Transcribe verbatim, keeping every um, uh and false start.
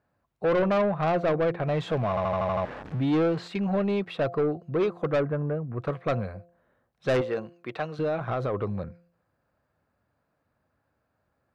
अरनाव हा जावबाय थानाय समाव बियो सिंहनि फिसाखौ बै खदालजोंनो बुथारफ्लाङो जायजों बिथांजोआ हा जावदोंमोन।